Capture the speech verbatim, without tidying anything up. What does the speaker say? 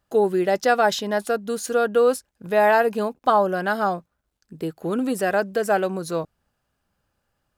कोव्हिडाच्या वाशिनाचो दुसरो डोस वेळार घेवंक पावलों ना हांव, देखून व्हिजा रद्द जालो म्हजो.